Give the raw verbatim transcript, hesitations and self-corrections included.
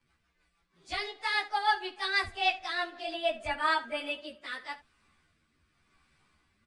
जनता को विकास के काम के लिए जवाब देने की ताकत